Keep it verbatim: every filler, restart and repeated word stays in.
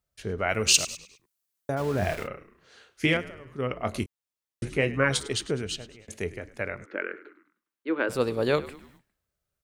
fővárosa. Például erről. Fiatalokról, akik egymást és közösen értéket teremtenek. Juhász Zoli vagyok.